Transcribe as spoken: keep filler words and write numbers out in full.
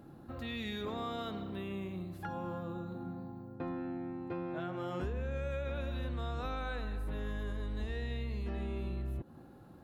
Do you want me for? Am I living my life in eighty-four?